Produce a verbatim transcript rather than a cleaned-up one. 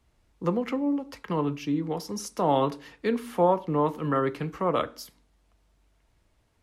The Motorola technology was installed in Ford North American products.